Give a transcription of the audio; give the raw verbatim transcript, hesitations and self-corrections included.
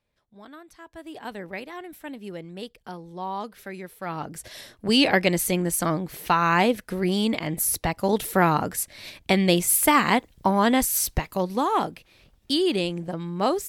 one on top of the other, right out in front of you, and make a log for your frogs. We are going to sing the song Five Green and Speckled Frogs, and they sat on a speckled log, eating the most